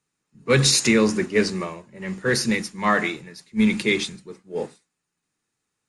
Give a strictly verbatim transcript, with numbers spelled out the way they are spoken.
Butch steals the gizmo and impersonates Marty in his communications with Wolf.